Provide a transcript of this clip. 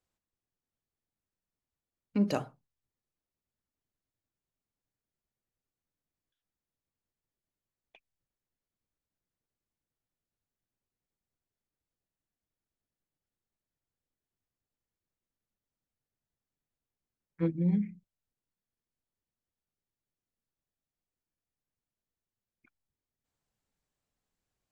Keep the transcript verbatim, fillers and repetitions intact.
Então, uhum.